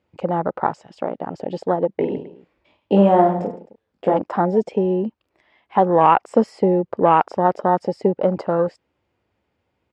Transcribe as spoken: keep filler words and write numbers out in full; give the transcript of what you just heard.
can never process right now. So I just let it be. And drank tons of tea, had lots of soup, lots, lots, lots of soup and toast.